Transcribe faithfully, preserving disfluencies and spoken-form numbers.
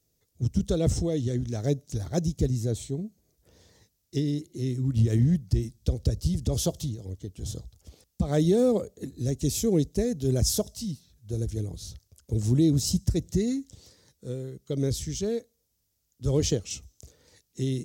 où tout à la fois il y a eu de la, de la radicalisation et, et où il y a eu des tentatives d'en sortir, en quelque sorte. Par ailleurs, la question était de la sortie de la violence. On voulait aussi traiter euh, comme un sujet de recherche. Et,